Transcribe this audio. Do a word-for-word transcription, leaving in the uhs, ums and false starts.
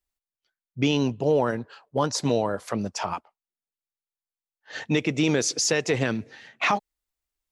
being born once more from the top. Nicodemus said to him, "How